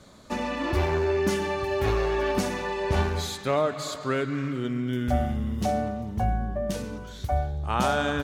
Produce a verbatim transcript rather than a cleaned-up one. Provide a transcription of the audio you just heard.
Start spreading the news. I